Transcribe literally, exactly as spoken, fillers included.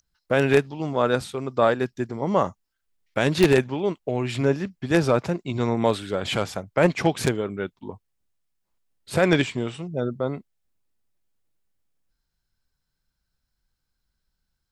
Ben Red Bull'un varyasyonunu dahil et dedim ama bence Red Bull'un orijinali bile zaten inanılmaz güzel şahsen. Ben çok seviyorum Red Bull'u. Sen ne düşünüyorsun? Yani ben